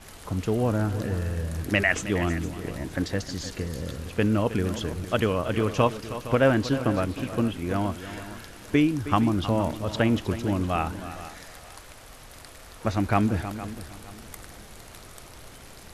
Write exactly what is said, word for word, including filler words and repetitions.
kontorer der. Øh, men altså, det var en, en fantastisk øh, spændende oplevelse. Og det var, og det var toft. På daværende tidspunkt var den tyske Bundesliga over benhammernes hår, og træningskulturen var, var som kampe.